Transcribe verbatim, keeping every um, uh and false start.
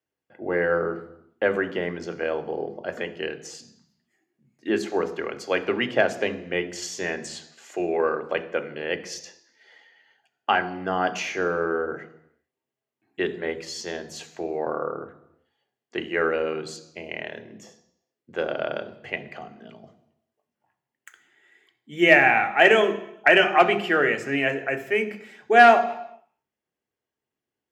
where every game is available, I think it's it's worth doing. So like the recast thing makes sense for like the mixed. I'm not sure it makes sense for the Euros and the Pan-Continental. Yeah, I don't, I don't, I'll be curious. I mean, I, I think, well,